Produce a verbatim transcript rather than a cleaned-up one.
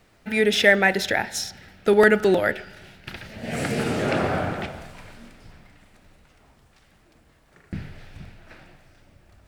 of you to share my distress. The word of the Lord.